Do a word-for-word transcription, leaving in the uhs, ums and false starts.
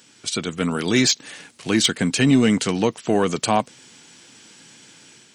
that have been released. Police are continuing to look for the top